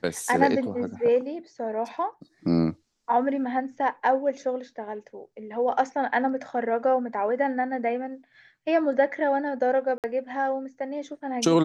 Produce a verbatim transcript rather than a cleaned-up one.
بس انا لقيته حاجة بالنسبه حلوة. لي بصراحه امم عمري ما هنسى اول شغل اشتغلته، اللي هو اصلا انا متخرجه ومتعوده ان انا دايما هي مذاكره وانا درجه بجيبها ومستنيه اشوف انا هجيب شغل